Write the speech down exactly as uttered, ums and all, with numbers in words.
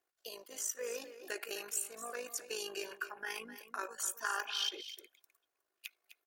In this way, the game simulates being in command of a starship.